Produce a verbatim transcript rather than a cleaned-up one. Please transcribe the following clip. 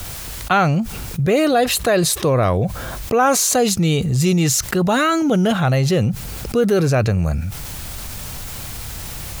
आं बे लाइफस्टाइल स्ट'रआव प्लास साइजनि जिनिस गोबां मोन्नो हानायजों बोदोर जादोंमोन।